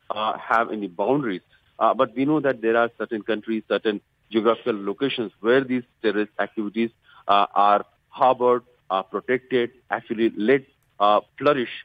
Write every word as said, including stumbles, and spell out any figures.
uh, have any boundaries. Uh, but we know that there are certain countries, certain geographical locations where these terrorist activities uh, are harbored, are protected, actually let uh, flourish